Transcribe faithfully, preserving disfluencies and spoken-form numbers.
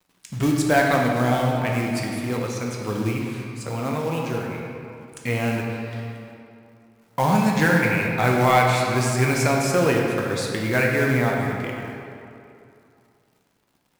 Boots back on the ground, I needed to feel a sense of relief, so I went on a little journey. And on the journey, I watched, this is going to sound silly at first, but you got to hear me out here, Peter.